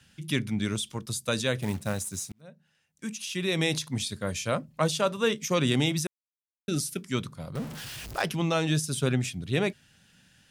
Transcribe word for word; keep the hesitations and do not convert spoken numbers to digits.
İlk girdim Eurosport'a stajyerken internet sitesinde. Üç kişiyle yemeğe çıkmıştık aşağı. Aşağıda da şöyle yemeği bize ısıtıp yiyorduk abi. Belki bundan önce size söylemişimdir. Yemek